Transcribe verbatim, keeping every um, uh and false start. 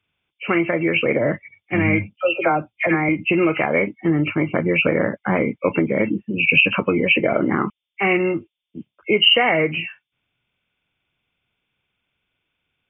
twenty-five years later, and mm-hmm. I closed it up and I didn't look at it. And then twenty-five years later, I opened it. This was just a couple years ago now. And it said,